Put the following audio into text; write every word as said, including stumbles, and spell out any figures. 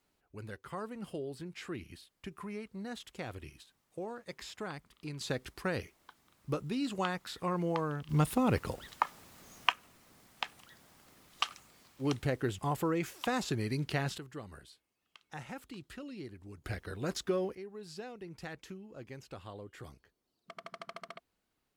when they're carving holes in trees to create nest cavities or extract insect prey. But these whacks are more methodical. Woodpeckers offer a fascinating cast of drummers. A hefty pileated woodpecker lets go a resounding tattoo against a hollow trunk.